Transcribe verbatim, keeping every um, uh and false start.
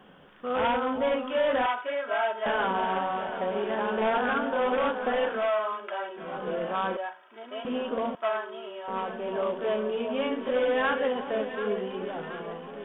donde quiera que vaya, que irán ganando los perros, no me vaya de mi compañía, que lo que en mi vientre ha de ser tu vida.